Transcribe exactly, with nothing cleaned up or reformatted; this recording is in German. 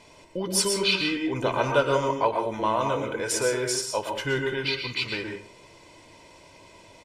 Uzun schrieb unter anderem auch Romane und Essays auf Türkisch und Schwedisch.